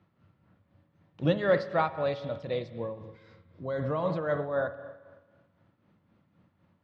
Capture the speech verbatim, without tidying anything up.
Linear extrapolation of today's world, where drones are everywhere,